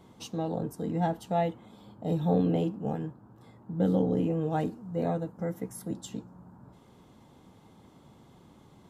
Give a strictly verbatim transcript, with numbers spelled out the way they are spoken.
marshmallow until you have tried a homemade one. Billowy and white, they are the perfect sweet treat.